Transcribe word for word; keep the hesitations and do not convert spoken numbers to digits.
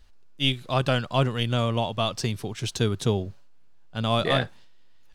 you, I don't I don't really know a lot about Team Fortress two at all, and I, yeah. I